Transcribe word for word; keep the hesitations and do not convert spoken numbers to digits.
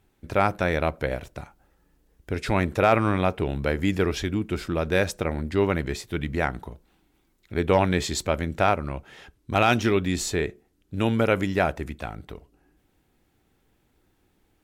L'entrata era aperta. Perciò entrarono nella tomba e videro seduto sulla destra un giovane vestito di bianco. Le donne si spaventarono, ma l'angelo disse: «Non meravigliatevi tanto».